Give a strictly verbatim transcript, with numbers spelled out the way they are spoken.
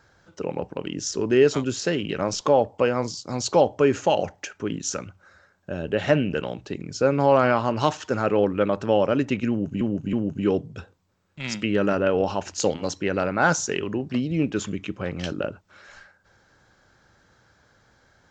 honom på något vis. Och det är som ja. du säger, han skapar, han, han skapar ju fart på isen. Det händer någonting. Sen har han, han haft den här rollen att vara lite grov, grov, grov jobb mm. spelare och haft sådana spelare med sig. Och då blir det ju inte så mycket poäng heller.